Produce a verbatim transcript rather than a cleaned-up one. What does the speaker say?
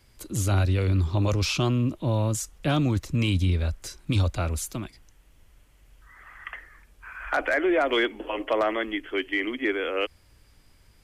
zárja ön hamarosan. Az elmúlt négy évet mi határozta meg? Hát előjáróban talán annyit, hogy én úgy érem,